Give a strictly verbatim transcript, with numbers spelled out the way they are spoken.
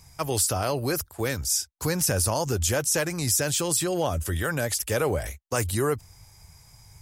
Travel style with Quince. Quince has all the jet-setting essentials you'll want for your next getaway, like Europe.